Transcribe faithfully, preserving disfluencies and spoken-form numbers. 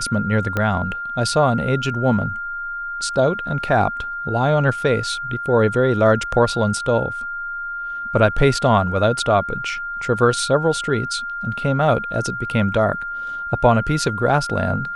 near the ground, I saw an aged woman, stout and capped, lie on her face before a very large porcelain stove. But I paced on without stoppage, traversed several streets, and came out, as it became dark, upon a piece of grassland